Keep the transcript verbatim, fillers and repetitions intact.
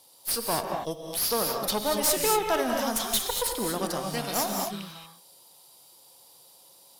수가 없어요. 저번에 십이월 달에는 한 삼십팔 퍼센트 올라가지 않았나요?